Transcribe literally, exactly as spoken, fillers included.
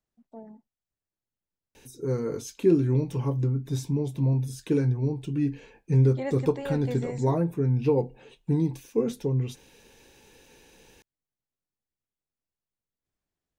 Uh, skill, you want to have the this most amount of skill, and you want to be in the, the top candidate applying for a job, you need first to understand